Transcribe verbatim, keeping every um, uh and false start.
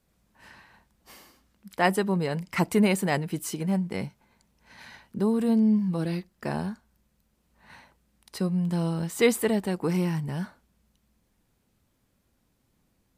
따져보면 같은 해에서 나는 빛이긴 한데 노을은 뭐랄까 좀 더 쓸쓸하다고 해야 하나?